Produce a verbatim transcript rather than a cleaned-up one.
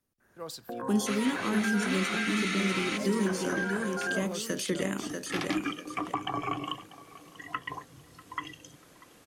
When Serena argues against the feasibility of doing so, Jack shuts her down. Shuts her down. Shuts her down.